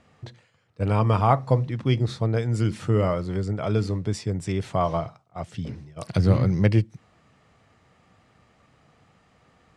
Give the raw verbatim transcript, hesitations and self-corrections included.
Der Name Haag kommt übrigens von der Insel Föhr. Also wir sind alle so ein bisschen Seefahrer-affin. Ja. Also Medit